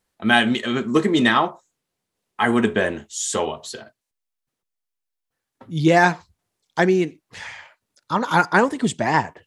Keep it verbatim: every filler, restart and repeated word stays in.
I'm at me. Look at me now. I would have been so upset. Yeah. I mean, I don't, I don't think it was bad.